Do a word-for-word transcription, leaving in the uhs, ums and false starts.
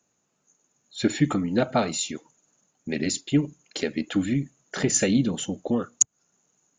Ce fut comme une apparition, mais l'espion, qui avait tout vu, tressaillit dans son coin.